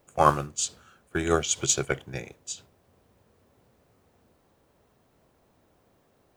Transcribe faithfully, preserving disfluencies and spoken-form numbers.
performance for your specific needs.